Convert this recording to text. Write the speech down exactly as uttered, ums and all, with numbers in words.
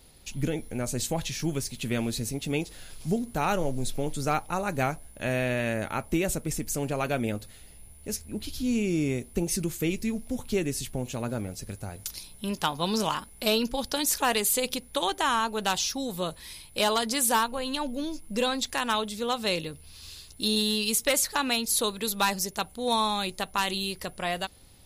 nessas fortes chuvas que tivemos recentemente, voltaram alguns pontos a alagar, é, a ter essa percepção de alagamento. O que, que tem sido feito e o porquê desses pontos de alagamento, secretário? Então, vamos lá. É importante esclarecer que toda a água da chuva, ela deságua em algum grande canal de Vila Velha. E especificamente sobre os bairros Itapuã, Itaparica, Praia da